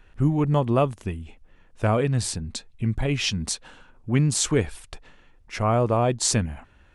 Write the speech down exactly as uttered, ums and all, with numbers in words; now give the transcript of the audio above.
Who would not love thee, thou innocent, impatient, wind-swift, child-eyed sinner?